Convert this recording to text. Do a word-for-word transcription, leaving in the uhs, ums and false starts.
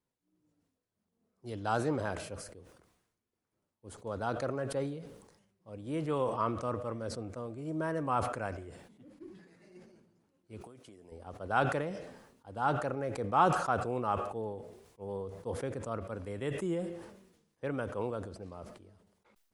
ये लाजिम है हर शख्स के ऊपर, उसको अदा करना चाहिए। और ये जो आमतौर पर मैं सुनता हूँ कि मैंने माफ़ करा लिया है, ये कोई चीज़ नहीं। आप अदा करें, अदा करने के बाद खातून आपको वो तोहफे के तौर पर दे देती है, फिर मैं कहूँगा कि उसने माफ़ किया।